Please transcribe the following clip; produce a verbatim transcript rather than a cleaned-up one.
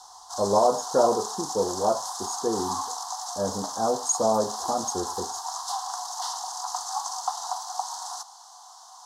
A large crowd of people watched the stage as an outside concert took